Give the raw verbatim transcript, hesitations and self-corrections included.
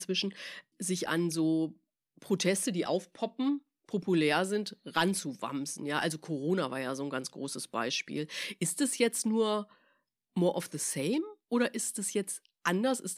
inzwischen, sich an so Proteste, die aufpoppen, populär sind, ranzuwamsen. Ja, also Corona war ja so ein ganz großes Beispiel. Ist es jetzt nur more of the same oder ist es jetzt anders? Ist